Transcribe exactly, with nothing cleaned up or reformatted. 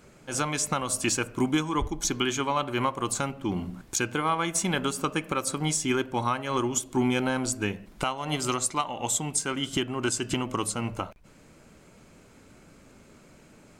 Nezaměstnanosti se v průběhu roku přibližovala dvěma procentům. Přetrvávající nedostatek pracovní síly poháněl růst průměrné mzdy. Ta loni vzrostla o osm celá jedna procenta.